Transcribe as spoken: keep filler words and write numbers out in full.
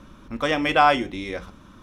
มันก็ยังไม่ได้อยู่ดีครับ